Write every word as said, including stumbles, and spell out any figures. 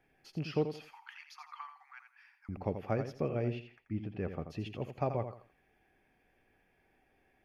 Schutz vor Krebserkrankungen im Kopf-Hals-Bereich bietet der Verzicht auf Tabak.